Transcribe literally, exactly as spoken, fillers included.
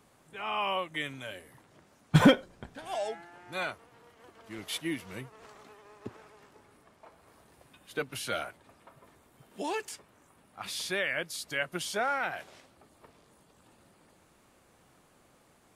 Dog in there. Dog? Now, if you'll excuse me. Step aside. What? I said step aside.